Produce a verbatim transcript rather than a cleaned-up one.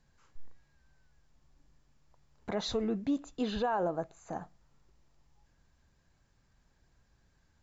Прошу любить и жаловаться.